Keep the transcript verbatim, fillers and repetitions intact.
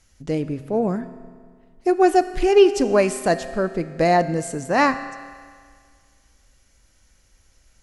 Day before, it was a pity to waste such perfect badness as that.